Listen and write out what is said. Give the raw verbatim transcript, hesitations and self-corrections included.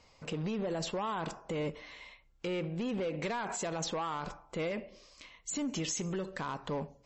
che vive la sua arte e vive grazie alla sua arte, sentirsi bloccato.